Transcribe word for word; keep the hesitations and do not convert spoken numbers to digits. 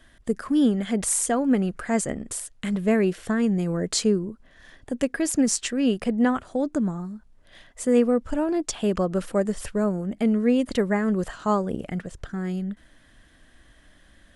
The Queen had so many presents, and very fine they were too, that the Christmas tree could not hold them all. So they were put on a table before the throne and wreathed around with holly and with pine.